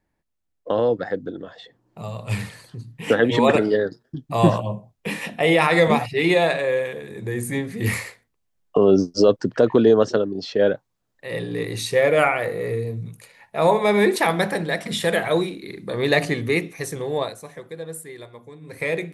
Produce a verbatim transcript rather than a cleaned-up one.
اه بحب المحشي. اه. بس ما بحبش الورق. البتنجان. اه اه. اي حاجه محشيه آه، دايسين فيها. بالظبط. بتاكل ايه مثلا من الشارع؟ ال- الشارع آه، هو ما بميلش عامه لاكل الشارع قوي، بميل لاكل البيت بحيث ان هو صحي وكده، بس لما اكون خارج